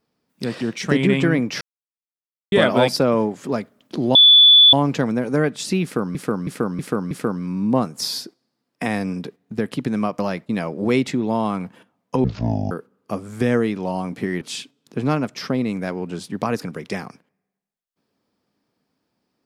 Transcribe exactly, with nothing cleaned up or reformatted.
Like your training. They do during training. Yeah, but, but also like, like long, long term. When they're they're at sea for for for for for months, and they're keeping them up like you know way too long over a very long period. There's not enough training that will just your body's going to break down.